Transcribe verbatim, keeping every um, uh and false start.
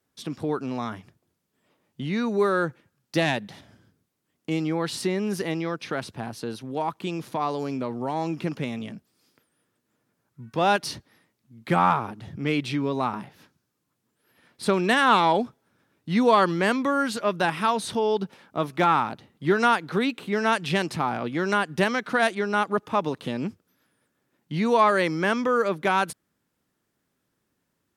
Most important line. You were dead in your sins and your trespasses, walking, following the wrong companion. But God made you alive. So now you are members of the household of God. You're not Greek, you're not Gentile, you're not Democrat, you're not Republican. You are a member of God's